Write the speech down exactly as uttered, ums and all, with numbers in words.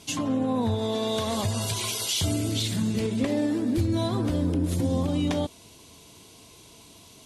说世上的人啊，问佛哟。